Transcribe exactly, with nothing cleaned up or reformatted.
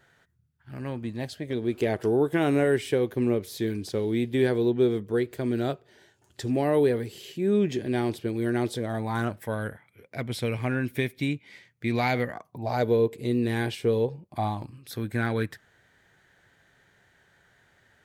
I don't know, it'll be next week or the week after. We're working on another show coming up soon, so we do have a little bit of a break coming up. Tomorrow we have a huge announcement. We are announcing our lineup for our episode one hundred fifty. Be live at Live Oak in Nashville, um, so we cannot wait to